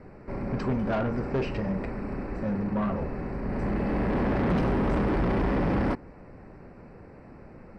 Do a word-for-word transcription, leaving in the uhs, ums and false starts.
between that of the fish tank and the model.